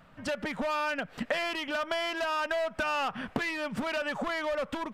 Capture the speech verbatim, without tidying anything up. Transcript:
Pijuán, Eric Lamela anota, piden fuera de juego los turcos.